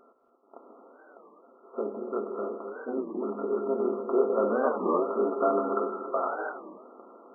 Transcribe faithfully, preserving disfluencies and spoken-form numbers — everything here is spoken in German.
Seit dieser Zeit sind die unveröffentlichte Erinnerungsläufe in seinem Griff bei.